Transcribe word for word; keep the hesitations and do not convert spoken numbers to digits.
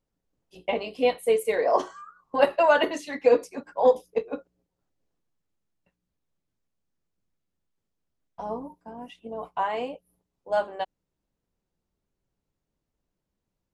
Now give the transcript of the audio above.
And you can't say cereal. what, what is your go-to cold food? Oh gosh, you know, I love nuts.